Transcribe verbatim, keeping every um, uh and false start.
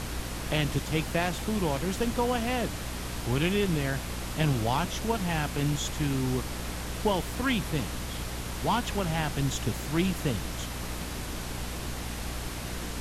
And to take fast food orders, then go ahead, put it in there, and watch what happens to, well, three things. Watch what happens to three things.